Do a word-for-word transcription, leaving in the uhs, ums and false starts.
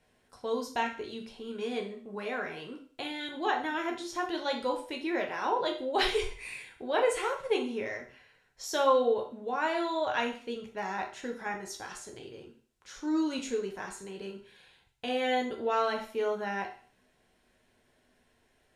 clothes back that you came in wearing. And what? Now I have just have to like go figure it out? Like what, what is happening here? So while I think that true crime is fascinating, truly, truly fascinating, and while I feel that